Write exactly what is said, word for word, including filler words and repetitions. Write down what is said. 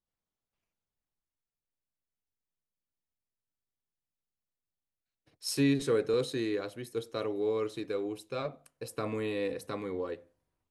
Sí, sobre todo si has visto Star Wars y te gusta, está muy, está muy guay.